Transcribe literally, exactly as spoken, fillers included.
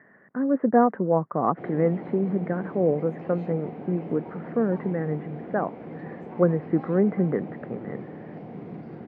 I was about to walk off, convinced he had got hold of something he would prefer to manage himself, when the superintendent came in.